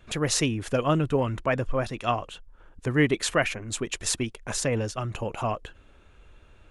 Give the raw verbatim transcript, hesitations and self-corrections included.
to receive, though unadorned by the poetic art, the rude expressions which bespeak a sailor's untaught heart.